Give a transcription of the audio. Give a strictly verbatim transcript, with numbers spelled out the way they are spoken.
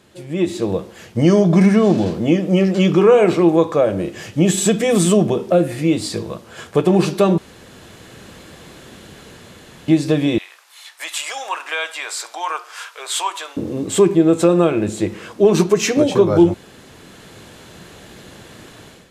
Весело, не угрюмо, не, не, не играя желваками, не сцепив зубы, а весело. Потому что там есть доверие. Ведь юмор для Одессы, город сотен, сотни национальностей, он же почему Очень как важно. бы...